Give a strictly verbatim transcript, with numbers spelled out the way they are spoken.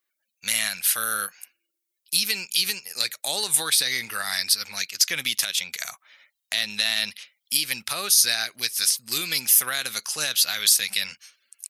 man, for even even like all of Vorksagen grinds, I'm like, it's going to be touch and go. And then even post that with this looming threat of Eclipse, I was thinking,